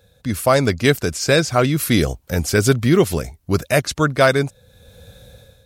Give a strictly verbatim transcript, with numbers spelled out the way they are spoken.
You find the gift that says how you feel and says it beautifully with expert guidance.